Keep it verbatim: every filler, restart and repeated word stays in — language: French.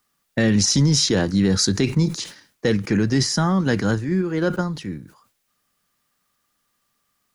Elle s'initia à diverses techniques telles que le dessin, la gravure et la peinture.